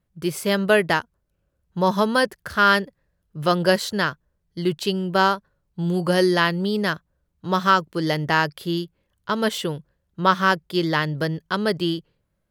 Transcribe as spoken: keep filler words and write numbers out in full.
ꯗꯤꯁꯦꯝꯕꯔꯗ ꯃꯣꯍꯃꯗ ꯈꯥꯟ ꯕꯪꯒꯁꯅ ꯂꯨꯆꯤꯡꯕ ꯃꯨꯘꯜ ꯂꯥꯟꯃꯤꯅ ꯃꯍꯥꯛꯄꯨ ꯂꯥꯟꯗꯥꯈꯤ ꯑꯃꯁꯨꯡ ꯃꯍꯥꯛꯀꯤ ꯂꯥꯟꯕꯟ ꯑꯃꯗꯤ